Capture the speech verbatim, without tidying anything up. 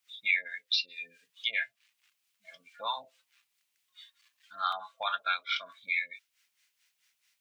here to here. There we go. Um, what about from here